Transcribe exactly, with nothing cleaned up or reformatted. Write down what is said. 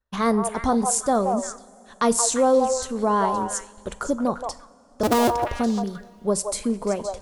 Hands upon the stones, I strove to rise, but could not. The weight upon me was too great.